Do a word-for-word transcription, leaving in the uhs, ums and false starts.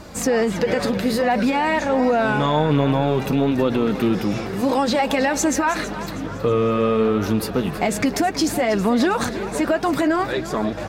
C'est peut-être plus de la bière ou... Euh... Non, non, non, tout le monde boit de tout. De, tout. Vous rangez à quelle heure ce soir ? Euh, je ne sais pas du tout. Est-ce que toi tu sais ? Bonjour, c'est quoi ton prénom ? Alexandre.